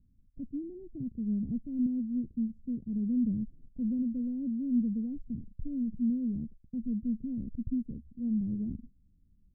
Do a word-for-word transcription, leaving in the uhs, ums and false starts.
A few minutes afterward, I saw Marguerite from the street at a window of one of the large rooms of the restaurant, pulling the camellias of her bouquet to pieces one by one.